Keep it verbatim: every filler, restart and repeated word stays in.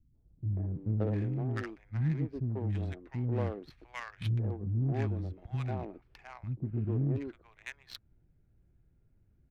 The memorial music program flourished. There was more than enough talent. You could go to any